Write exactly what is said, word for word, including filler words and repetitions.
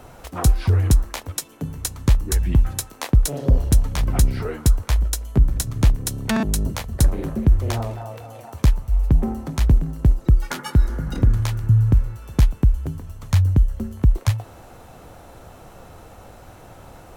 Mushroom. Repeat. Mushroom.